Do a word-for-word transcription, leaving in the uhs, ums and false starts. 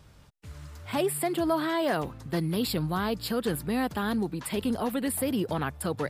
Hey Central Ohio! The nationwide Children's Marathon will be taking over the city on October